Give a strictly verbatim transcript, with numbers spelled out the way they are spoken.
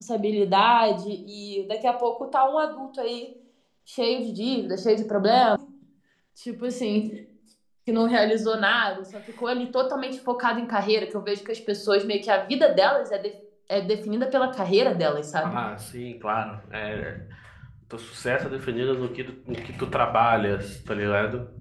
responsabilidade e daqui a pouco tá um adulto aí cheio de dívida, cheio de problema, tipo assim, que não realizou nada, só ficou ali totalmente focado em carreira, que eu vejo que as pessoas meio que a vida delas é, de, é definida pela carreira delas, sabe? Ah, sim, claro. É, teu sucesso é definido no que, no que tu trabalhas, tá ligado?